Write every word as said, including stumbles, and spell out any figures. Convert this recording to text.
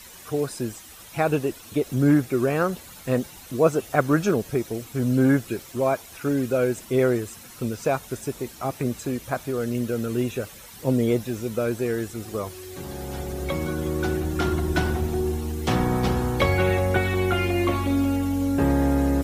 courses, how did it get moved around, and was it Aboriginal people who moved it right through those areas from the South Pacific up into Papua and Indo-Malaysia on the edges of those areas as well.